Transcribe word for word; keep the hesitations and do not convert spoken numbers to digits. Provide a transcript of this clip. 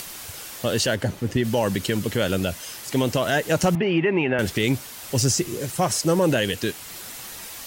käka till barbecue på kvällen där. Ska man ta, jag tar bilen in, älskling, och så fastnar man där, vet du.